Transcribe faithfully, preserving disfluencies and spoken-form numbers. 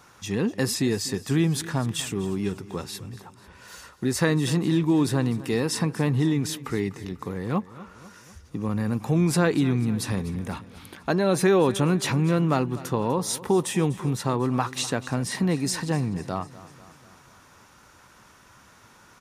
에스이에스의 Dreams Come True 이어 듣고 왔습니다. 우리 사연 주신 일구오사님께 상쾌한 힐링 스프레이 드릴 거예요. 이번에는 공사일육님 사연입니다. 안녕하세요. 저는 작년 말부터 스포츠용품 사업을 막 시작한 새내기 사장입니다.